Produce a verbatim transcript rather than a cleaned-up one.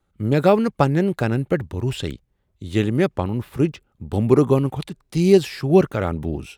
مےٚ گوٚو نہٕ پننین کنن پیٹھ بھروسے ییٚلہ مےٚ پنن فرٛج بوٚمبررٕ گنہٕ کھۄتہٕ تیز شور کران بوٗز۔